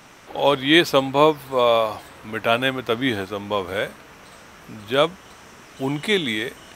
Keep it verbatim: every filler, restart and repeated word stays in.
और ये संभव आ, मिटाने में तभी है संभव है जब उनके लिए